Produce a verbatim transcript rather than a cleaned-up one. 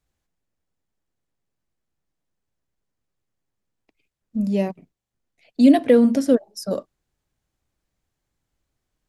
Ya. Y una pregunta sobre eso.